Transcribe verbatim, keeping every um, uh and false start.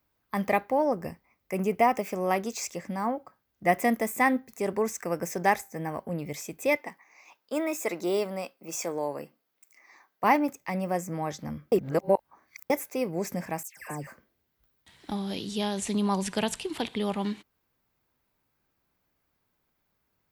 антрополога, кандидата филологических наук, доцента Санкт-Петербургского государственного университета Инны Сергеевны Веселовой. Память о невозможном. В детстве в устных рассказах. Я занималась городским фольклором.